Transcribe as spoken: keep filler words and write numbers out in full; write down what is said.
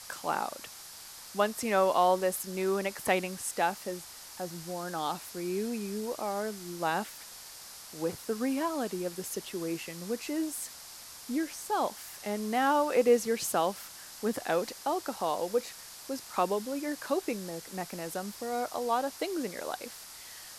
cloud. Once, you know, all this new and exciting stuff has, has worn off for you, you are left with the reality of the situation, which is yourself. And now it is yourself without alcohol, which was probably your coping me- mechanism for a, a lot of things in your life.